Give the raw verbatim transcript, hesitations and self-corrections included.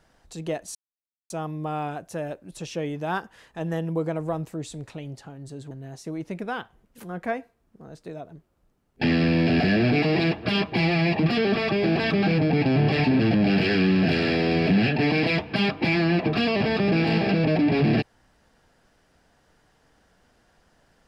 to get some uh, to to show you that, and then we're going to run through some clean tones as well. And uh, see what you think of that. Okay, well, let's do that then.